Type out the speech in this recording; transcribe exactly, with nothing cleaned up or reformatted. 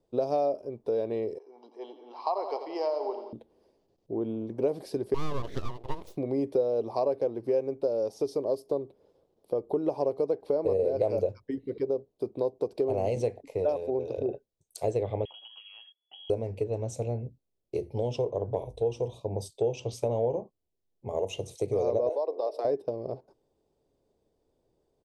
لها انت يعني ال- الحركه فيها وال... والجرافيكس اللي فيها مميته. الحركه اللي فيها ان انت اساسا اصلا، فكل حركاتك فاهم آه، هتلاقيها خ- جامدة. خفيفه كده، بتتنطط كده أنا من عايزك سقف وانت آه، فوق. عايزك يا محمد زمن كده مثلا اتناشر اربعتاشر خمستاشر سنة ورا، معرفش هتفتكر ولا هبقى لأ. برضه ساعتها.